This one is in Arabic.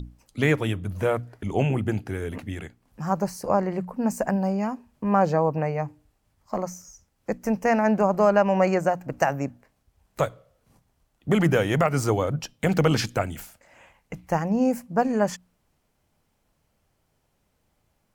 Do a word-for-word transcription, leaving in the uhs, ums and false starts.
ليه طيب بالذات الأم والبنت الكبيرة؟ هذا السؤال اللي كنا سألنا إياه ما جاوبنا إياه. خلص التنتين عنده هذول مميزات بالتعذيب. طيب بالبداية بعد الزواج إمتى بلش التعنيف؟ التعنيف بلش